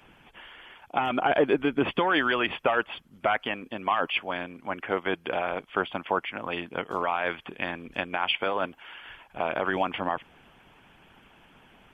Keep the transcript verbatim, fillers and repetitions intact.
Um, I, the, the story really starts back in, in March when when COVID uh, first unfortunately arrived in, in Nashville, and uh, everyone from our